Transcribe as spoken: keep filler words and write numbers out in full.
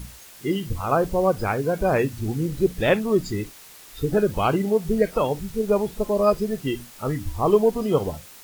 এই ভাড়ায় পাওয়া জায়গাটায় জমির যে প্ল্যান রয়েছে সেখানে বাড়ির মধ্যেই একটা অফিসের ব্যবস্থা করা আছে দেখে আমি ভালো মতনই অবাক।